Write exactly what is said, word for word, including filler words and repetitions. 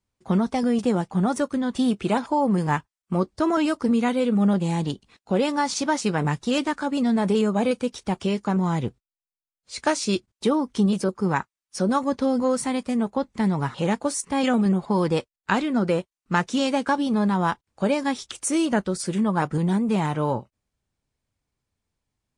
この類ではこの属の T ピラフォームが最もよく見られるものであり、これがしばしば蒔枝カビの名で呼ばれてきた経過もある。しかし、上記に属は、その後統合されて残ったのがヘラコスタイロムの方であるので、蒔枝カビの名は、これが引き継いだとするのが無難であろう。